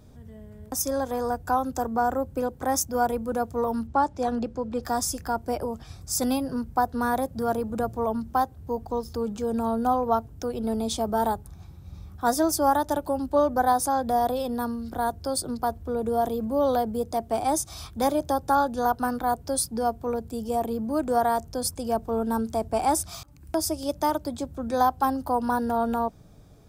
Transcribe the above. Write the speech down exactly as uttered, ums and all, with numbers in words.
Hasil real count terbaru Pilpres dua ribu dua puluh empat yang dipublikasi K P U Senin empat Maret dua ribu dua puluh empat pukul tujuh nol nol waktu Indonesia Barat. Hasil suara terkumpul berasal dari enam ratus empat puluh dua ribu lebih T P S dari total delapan ratus dua puluh tiga ribu dua ratus tiga puluh enam T P S atau sekitar tujuh puluh delapan koma nol nol persen.